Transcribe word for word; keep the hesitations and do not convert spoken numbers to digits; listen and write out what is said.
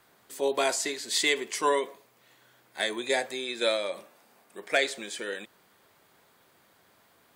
four by six, a Chevy truck. Hey, we got these uh, replacements here.